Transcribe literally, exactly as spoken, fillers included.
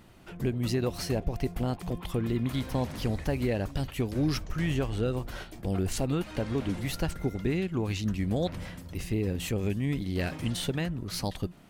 Le musée d'Orsay a porté plainte contre les militantes qui ont tagué à la peinture rouge plusieurs œuvres, dont le fameux tableau de Gustave Courbet, L'origine du monde, des faits survenus il y a une semaine au centre